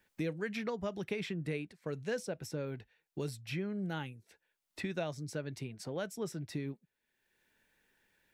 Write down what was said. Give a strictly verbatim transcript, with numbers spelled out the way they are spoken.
The original publication date for this episode was June ninth, two thousand seventeen. So let's listen to